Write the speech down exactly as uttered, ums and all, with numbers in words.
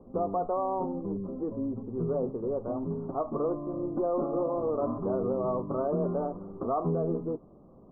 Что потом цветы срезать летом, а впрочем, я уже рассказывал про это. Вам дали здесь